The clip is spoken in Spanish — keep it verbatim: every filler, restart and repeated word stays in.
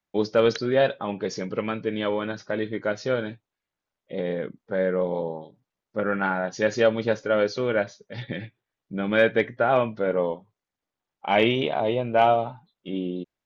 Me gustaba estudiar, aunque siempre mantenía buenas calificaciones, eh, pero, pero nada, sí hacía muchas travesuras. No me detectaban, pero ahí, ahí andaba